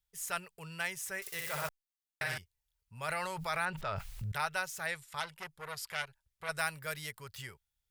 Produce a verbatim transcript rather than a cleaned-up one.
सन् उन्नाइस सय एकहत्तरमा मरणोपरान्त दादा साहेब फाल्के पुरस्कार प्रदान गरिएको थियो।